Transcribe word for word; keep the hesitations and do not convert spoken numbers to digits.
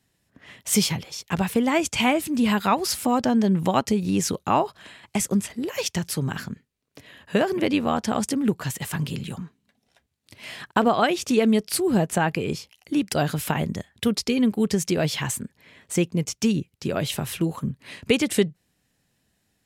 Sicherlich, aber vielleicht helfen die herausfordernden Worte Jesu auch, es uns leichter zu machen. Hören wir die Worte aus dem Lukasevangelium. Aber euch, die ihr mir zuhört, sage ich, liebt eure Feinde, tut denen Gutes, die euch hassen, segnet die, die euch verfluchen, betet für